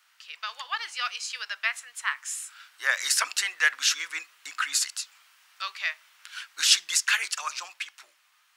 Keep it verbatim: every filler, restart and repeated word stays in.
Okay, but what, what is your issue with the betting tax? Yeah, it's something that we should even increase it. Okay. We should discourage our young people